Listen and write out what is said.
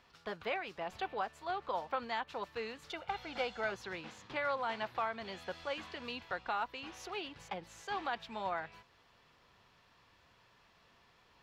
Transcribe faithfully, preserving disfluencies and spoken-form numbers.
The very best of what's local, from natural foods to everyday groceries. Carolina Farmin' is the place to meet for coffee, sweets, and so much more.